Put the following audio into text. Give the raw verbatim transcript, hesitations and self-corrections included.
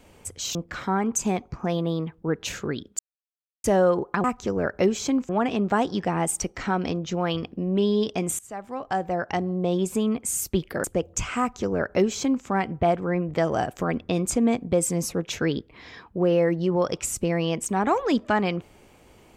content planning retreat. So Spectacular Ocean, I want to invite you guys to come and join me and several other amazing speakers. Spectacular Oceanfront Bedroom Villa for an intimate business retreat where you will experience not only fun and